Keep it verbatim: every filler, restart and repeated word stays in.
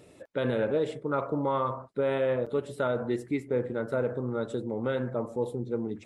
P N R R și până acum pe tot ce s-a deschis pe finanțare până în acest moment am fost între municipi.